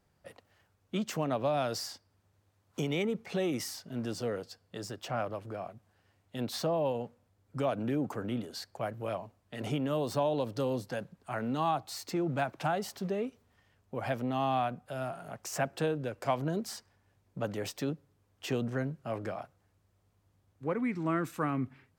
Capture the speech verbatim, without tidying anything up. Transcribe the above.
Each one of us, in any place in this earth, is a child of God. And so God knew Cornelius quite well. And he knows all of those that are not still baptized today or have not uh, accepted the covenants, but they're still children of God. What do we learn from